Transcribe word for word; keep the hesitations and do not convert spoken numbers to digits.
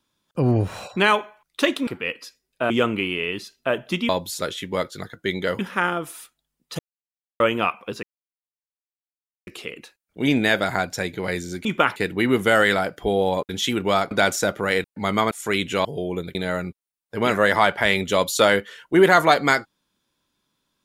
Oh. Now, taking a bit uh, younger years, uh, did you... Bob's, like she worked in like a bingo. You have growing up as a kid? We never had takeaways as a kid. We were very like poor, and she would work. Dad separated. My mum had a free job, all and you know, and they weren't very high paying jobs. So we would have like Mac